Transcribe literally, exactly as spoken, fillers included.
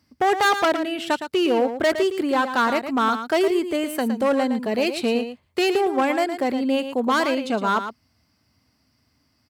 પોટા પરની શક્તિઓ પ્રતિક્રિયાકારકમાં કઈ રીતે સંતોલન કરે છે તેનું વર્ણન કરીને કુમારે જવાબ